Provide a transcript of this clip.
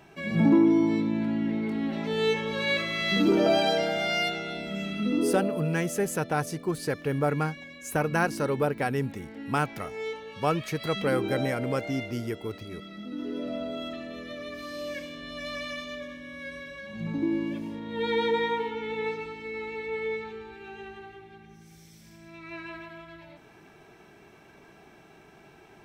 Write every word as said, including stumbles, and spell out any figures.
सन् उन्नाइस सय सतासीको सेप्टेम्बरमा सरदार सरोवरका निम्ति मात्र वन क्षेत्र प्रयोग गर्ने अनुमति दिइएको थियो।